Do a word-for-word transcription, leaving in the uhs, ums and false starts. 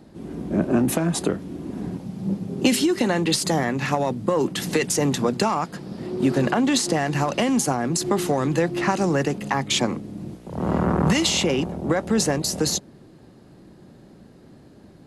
and faster. If you can understand how a boat fits into a dock, you can understand how enzymes perform their catalytic action. This shape represents the